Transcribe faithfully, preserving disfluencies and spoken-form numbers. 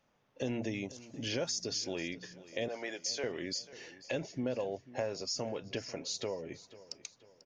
In the "Justice League" animated series, Nth Metal has a somewhat different story.